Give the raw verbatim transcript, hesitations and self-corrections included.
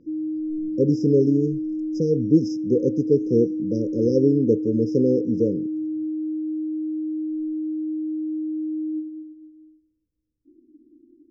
Additionally, Chow breached the ethical code by allowing the promotional event.